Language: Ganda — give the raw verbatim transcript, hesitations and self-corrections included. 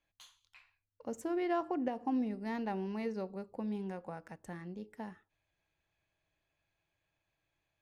Osuubira okuddako mu Uganda mu mwezi ogw'ekkumi nga gwakatandika?